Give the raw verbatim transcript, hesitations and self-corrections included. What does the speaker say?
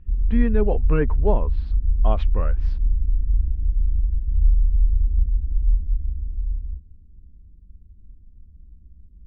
Do you know what Blake was? Asked Bryce.